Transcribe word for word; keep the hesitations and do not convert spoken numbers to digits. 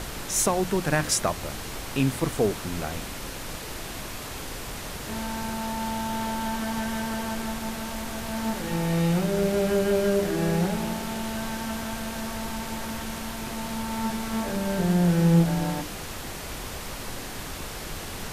sal tot regstappe en vervolging lei.